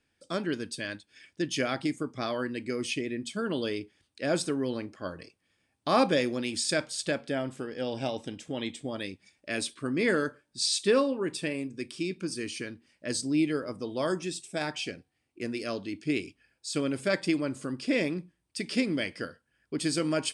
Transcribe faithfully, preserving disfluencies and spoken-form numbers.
Under the tent that jockey for power and negotiate internally as the ruling party. Abe, when he stepped down for ill health in twenty twenty as premier, still retained the key position as leader of the largest faction in the L D P. So in effect, he went from king to kingmaker, which is a much